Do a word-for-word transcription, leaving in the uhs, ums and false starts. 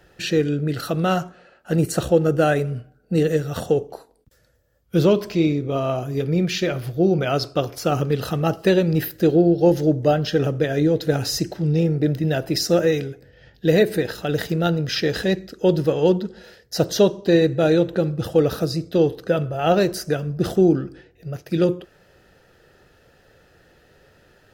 של מלחמה, הניצחון עדיין נראה רחוק. וזאת כי בימים שעברו מאז פרצה המלחמה טרם נפתרו רוב רובן של הבעיות והסיכונים במדינת ישראל. להפך, הלחימה נמשכת עוד ועוד, צצות בעיות גם בכל החזיתות, גם בארץ, גם בחו"ל, הן מטילות